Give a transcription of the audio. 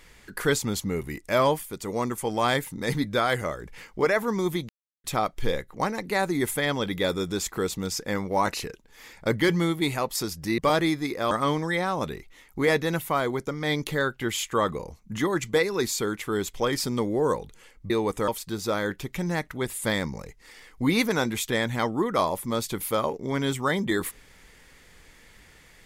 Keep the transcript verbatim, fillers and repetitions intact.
Christmas movie, Elf, It's a Wonderful Life, maybe Die Hard. Whatever movie top pick, why not gather your family together this Christmas and watch it? A good movie helps us embody the our own reality. We identify with the main character's struggle, George Bailey's search for his place in the world, deal with Elf's desire to connect with family. We even understand how Rudolph must have felt when his reindeer